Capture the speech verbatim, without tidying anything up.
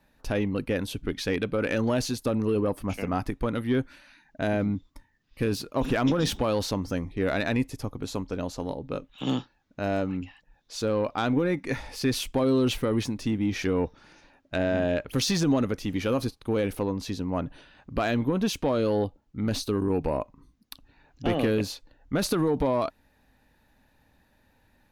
time like getting super excited about it unless it's done really well from a sure. thematic point of view. Um, because okay, I'm going to spoil something here. I, I need to talk about something else a little bit. Um, so I'm going to say spoilers for a recent T V show. Uh, for season one of a T V show. I don't have to go any further on season one, but I'm going to spoil Mister Robot because oh, okay. Mister Robot